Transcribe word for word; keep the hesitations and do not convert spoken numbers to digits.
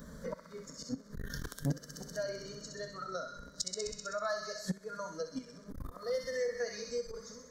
അറിയിച്ചതിനെ തുടർന്ന് ചെന്നൈയിൽ പിണറായിക്ക് സ്വീകരണവും നൽകിയിരുന്നു. പ്രളയത്തിന് നേരിട്ട രീതിയെക്കുറിച്ചും